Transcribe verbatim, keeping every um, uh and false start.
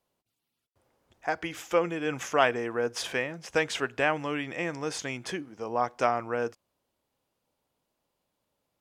Happy Phone It In Friday, Reds fans. Thanks for downloading and listening to the Locked On Reds